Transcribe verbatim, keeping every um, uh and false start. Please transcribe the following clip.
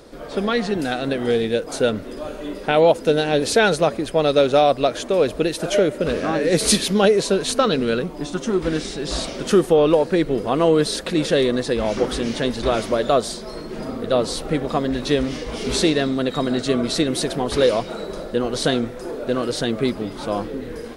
It's amazing that, isn't it, really, that um, how often that has, it sounds like it's one of those hard luck stories, but it's the truth, isn't it? It's just, mate, it's stunning, really. It's the truth, and it's, it's the truth for a lot of people. I know it's cliche and they say, oh, boxing changes lives, but it does. It does. People come in the gym, you see them when they come in the gym, you see them six months later, they're not the same, they're not the same people, so